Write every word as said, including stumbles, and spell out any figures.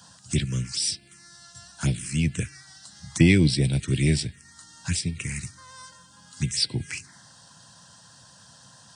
Irmãos, a vida, Deus e a natureza assim querem. Me desculpe.